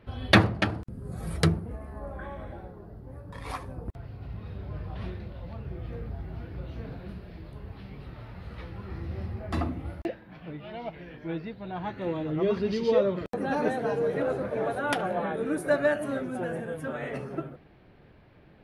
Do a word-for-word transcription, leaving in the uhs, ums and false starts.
ويجيب انا حكى ولا يوزني ولا الروس ده بيت